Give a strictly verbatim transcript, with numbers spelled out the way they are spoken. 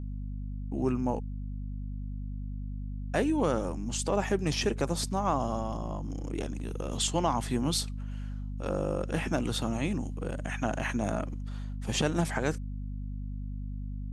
والمو... ايوه، مصطلح ابن الشركة ده صناعة، يعني صنع في مصر. آه، احنا اللي صانعينه. آه، احنا احنا فشلنا في حاجات